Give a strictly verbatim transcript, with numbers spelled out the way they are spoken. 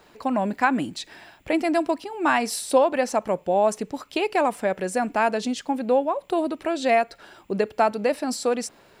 economicamente. Para entender um pouquinho mais sobre essa proposta e por que que ela foi apresentada, a gente convidou o autor do projeto, o deputado defensor